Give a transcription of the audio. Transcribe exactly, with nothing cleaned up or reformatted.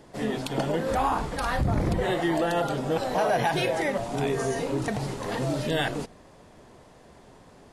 God, God, I'm gonna do labs with this. Keep your. Yeah.